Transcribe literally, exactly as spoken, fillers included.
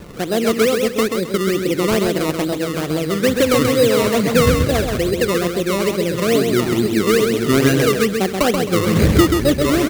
Fernando, te digo que este es mi primer año trabajando con Carlos. Entonces lo único que me va a preguntar, te digo que la seriedad de que le traigo, es impactante.